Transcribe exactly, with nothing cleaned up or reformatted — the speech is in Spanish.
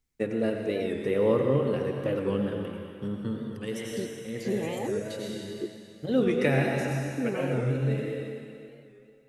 Es la de de Horro, la de Perdóname. Ujú, esa, ¿Y esa quién? está chida. ¿No lo ubicas? No. Perdóname.